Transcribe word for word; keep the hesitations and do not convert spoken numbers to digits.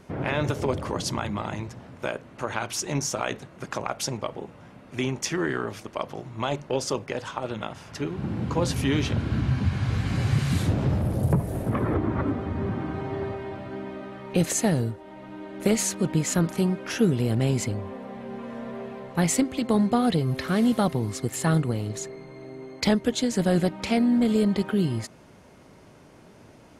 And the thought crossed my mind that perhaps inside the collapsing bubble, the interior of the bubble might also get hot enough to cause fusion. If so, this would be something truly amazing. By simply bombarding tiny bubbles with sound waves, temperatures of over ten million degrees